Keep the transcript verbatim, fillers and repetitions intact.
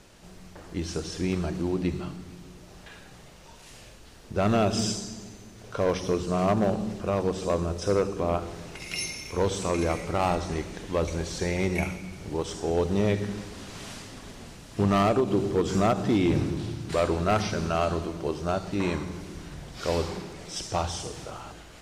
i sa svima ljudima. Danas, kao što znamo, pravoslavna crkva proslavlja praznik Vaznesenja Gospodnjeg, u narodu poznatijim, bar u našem narodu poznatijim, kao Spasodan.